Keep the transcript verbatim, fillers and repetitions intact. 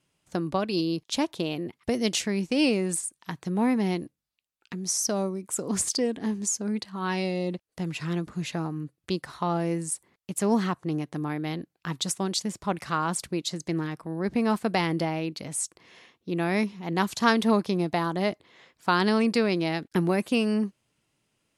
body check-in. But the truth is, at the moment, I'm so exhausted. I'm so tired. I'm trying to push on because it's all happening at the moment. I've just launched this podcast, which has been like ripping off a Band-Aid, just, you know, enough time talking about it, finally doing it. I'm working